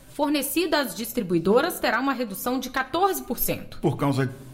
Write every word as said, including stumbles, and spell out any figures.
fornecida às distribuidoras terá uma redução de quatorze por cento. Por causa